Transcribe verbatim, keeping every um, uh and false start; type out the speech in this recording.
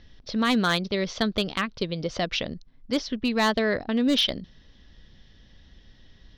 To my mind, there is something active in deception. This would be rather an omission.